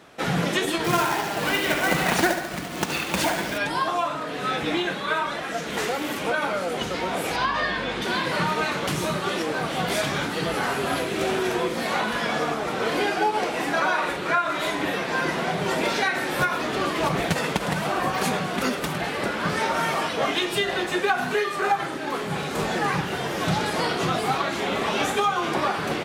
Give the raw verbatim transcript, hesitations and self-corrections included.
Тебя встретить!